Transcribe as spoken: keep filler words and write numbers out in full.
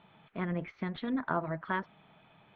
and an extension of our class